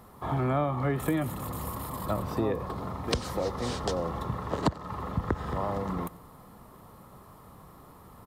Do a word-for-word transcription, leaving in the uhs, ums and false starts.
I don't know. What are you seeing? I don't see it. I think so. I think so. Um,